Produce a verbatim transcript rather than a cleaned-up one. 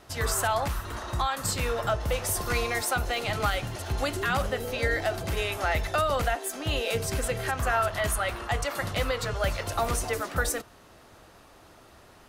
yourself onto a big screen or something, and like without the fear of being like, oh, that's me. It's because it comes out as like a different image of like it's almost a different person.